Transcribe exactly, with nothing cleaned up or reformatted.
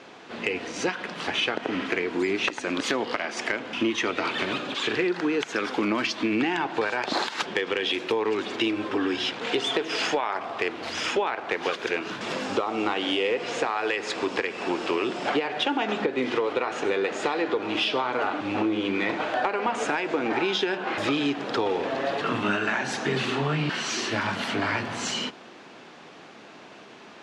exact așa cum trebuie și să nu se oprească niciodată, trebuie să-l cunoști neapărat pe vrăjitorul timpului. Este foarte, foarte bătrân. Doamna ieri s-a ales cu trecutul, iar cea mai mică dintre odraslele sale, domnișoara mâine, a rămas să aibă în grijă viitor. Vă las pe voi să aflați